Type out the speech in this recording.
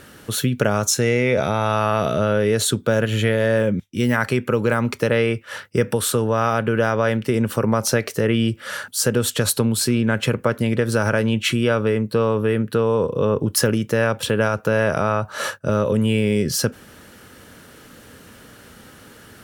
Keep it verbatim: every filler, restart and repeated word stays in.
o své práci a je super, že je nějaký program, který je posouvá a dodává jim ty informace, které se dost často musí načerpat někde v zahraničí a vy jim to, vy jim to ucelíte a předáte a oni se